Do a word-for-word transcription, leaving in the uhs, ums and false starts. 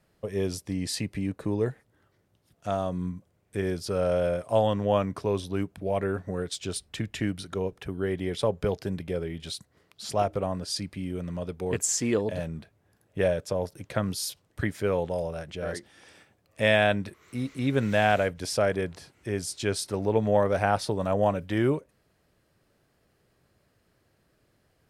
is the C P U cooler. Um, is uh, all-in-one closed-loop water where it's just two tubes that go up to a radiator. It's all built in together. You just slap it on the C P U and the motherboard. It's sealed. And, yeah, it's all it comes pre-filled, all of that jazz. Right. And e- even that, I've decided, is just a little more of a hassle than I want to do.